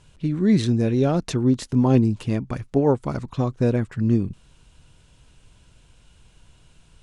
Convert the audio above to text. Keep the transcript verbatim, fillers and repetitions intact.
He reasoned that he ought to reach the mining camp by four or five o'clock that afternoon.